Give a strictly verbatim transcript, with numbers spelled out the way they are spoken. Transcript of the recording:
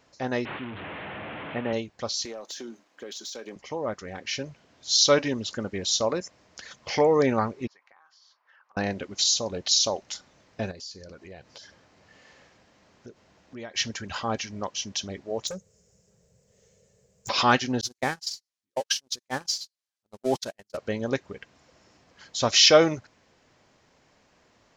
N A plus C l two goes to sodium chloride reaction. Sodium is going to be a solid. Chlorine is a gas. I end up with solid salt, NaCl at the end. The reaction between hydrogen and oxygen to make water. The hydrogen is a gas, oxygen is a gas, and the water ends up being a liquid. So I've shown